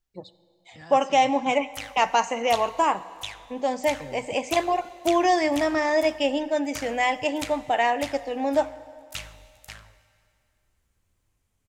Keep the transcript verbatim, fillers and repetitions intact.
Dios. Ya, Porque hay sí. mujeres capaces de abortar. Entonces, es- Oh, ese amor puro de una madre que es incondicional, que es incomparable, que todo el mundo